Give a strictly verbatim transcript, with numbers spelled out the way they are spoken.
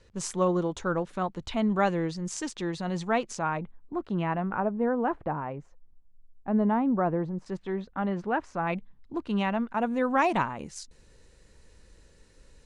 The Slow Little Turtle felt the ten brothers and sisters on his right side looking at him out of their left eyes, and the nine brothers and sisters on his left side looking at him out of their right eyes.